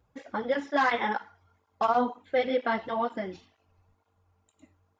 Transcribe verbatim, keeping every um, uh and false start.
On this line are operated by Northern.